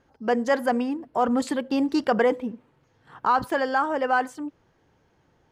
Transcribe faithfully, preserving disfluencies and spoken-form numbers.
बंजर ज़मीन और मुशरिकीन की कब्रें थीं। आप सल्लल्लाहु अलैहि वसल्लम